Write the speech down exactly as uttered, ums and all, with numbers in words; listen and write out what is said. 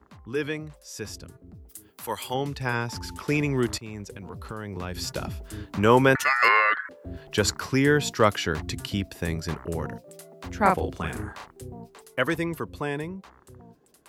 Living system. For home tasks, cleaning routines, and recurring life stuff. No mental, just clear structure to keep things in order. Travel planner. Everything for planning,